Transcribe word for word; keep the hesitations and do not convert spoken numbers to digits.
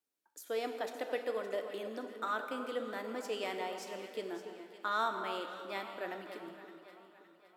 സ്വയം കഷ്ടപ്പെട്ടുകൊണ്ട് എന്നും ആർക്കെങ്കിലും നന്മ ചെയ്യാനായി ശ്രമിക്കുന്ന ആ അമ്മയെ ഞാൻ പ്രണമിക്കുന്നു.